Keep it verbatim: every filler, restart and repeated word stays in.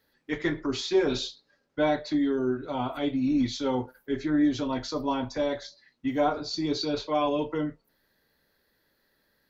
it can persist back to your uh, I D E. So if you're using like Sublime Text, you got a C S S file open,